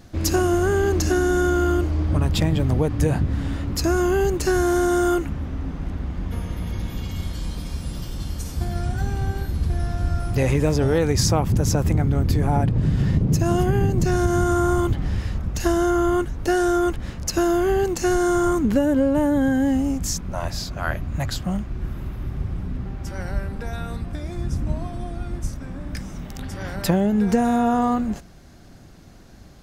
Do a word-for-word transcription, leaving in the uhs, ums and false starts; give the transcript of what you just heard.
Turn down. When I change on the weather. Turn down. Yeah, he does it really soft. That's I think I'm doing too hard. Turn down, down, down, turn down the lights. Nice. All right, next one. Turn down these voices. Turn down.